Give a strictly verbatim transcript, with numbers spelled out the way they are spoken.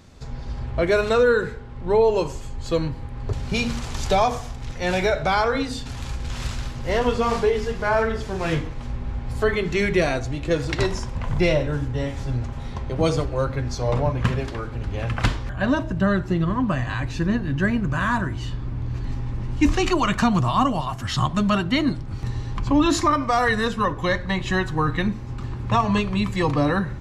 I got another roll of some heat stuff, and I got batteries. Amazon basic batteries for my friggin' doodads because it's dead or dicks and it wasn't working, so I wanted to get it working again. I left the darn thing on by accident and it drained the batteries. You'd think it would have come with auto off or something, but it didn't. So we'll just slap a battery in this real quick, make sure it's working. That will make me feel better.